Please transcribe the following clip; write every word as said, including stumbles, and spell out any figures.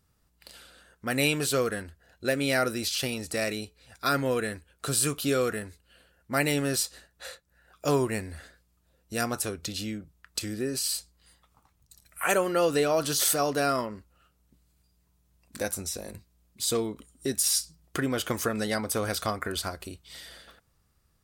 My name is Odin. Let me out of these chains, Daddy. I'm Odin. Kozuki Odin. My name is Odin. Yamato, did you do this? I don't know. They all just fell down. That's insane. So it's pretty much confirmed that Yamato has conqueror's haki.